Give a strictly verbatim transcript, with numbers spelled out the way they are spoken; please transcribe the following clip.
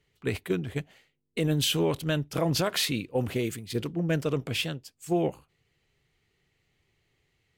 verpleegkundige in een soort men transactieomgeving zit. Op het moment dat een patiënt voor